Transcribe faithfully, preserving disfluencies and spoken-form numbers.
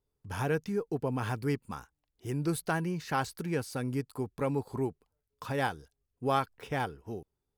भारतीय उपमहाद्वीपमा हिन्दुस्तानी शास्त्रीय सङ्गीतको प्रमुख रूप खयाल वा ख्याल हो।